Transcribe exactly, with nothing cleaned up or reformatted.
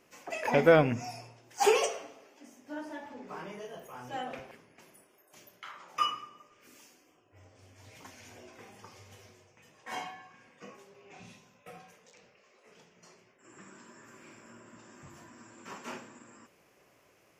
खत्म।